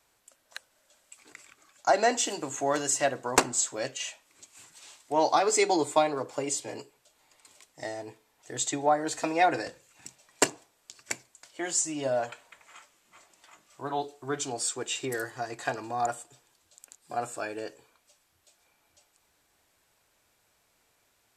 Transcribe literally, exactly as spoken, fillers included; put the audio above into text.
I mentioned before this had a broken switch. Well, I was able to find a replacement, and there's two wires coming out of it. Here's the uh, original switch here. I kind of modif modified it.